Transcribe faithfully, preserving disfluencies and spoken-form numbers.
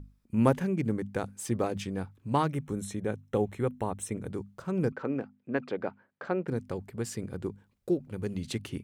ꯃꯊꯪꯒꯤ ꯅꯨꯃꯤꯠꯇ ꯁꯤꯕꯥꯖꯤꯅ ꯃꯥꯒꯤ ꯄꯨꯟꯁꯤꯗ ꯇꯧꯈꯤꯕ ꯄꯥꯞꯁꯤꯡ ꯑꯗꯨ ꯈꯪꯅ ꯈꯪꯅ ꯅꯠꯇ꯭ꯔꯒ ꯈꯪꯗꯅ ꯇꯧꯈꯤꯕꯁꯤꯡ ꯑꯗꯨ ꯀꯣꯛꯅꯕ ꯅꯤꯖꯈꯤ꯫